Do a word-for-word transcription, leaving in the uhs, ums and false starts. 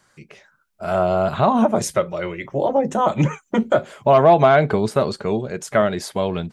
Uh, how have I spent my week? What have I done? Well, I rolled my ankle, so that was cool. It's currently swollen